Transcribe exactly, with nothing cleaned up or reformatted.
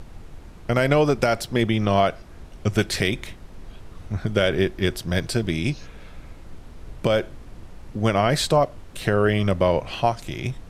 And I know that that's maybe not the take that it, it's meant to be, but when I stopped caring about hockey,